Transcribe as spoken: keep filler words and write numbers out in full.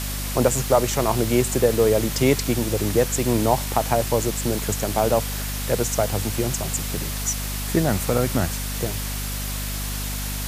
Und das ist, glaube ich, schon auch eine Geste der Loyalität gegenüber dem jetzigen noch Parteivorsitzenden Christian Baldauf, der bis zweitausendvierundzwanzig belegt ist. Vielen Dank, Frederik Meiß. Gerne.